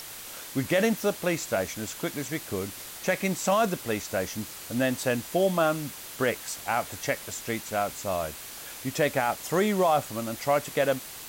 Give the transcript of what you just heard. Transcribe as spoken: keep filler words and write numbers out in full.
We'd get into the police station as quickly as we could, check inside the police station and then send four-man bricks out to check the streets outside. You take out three riflemen and try to get them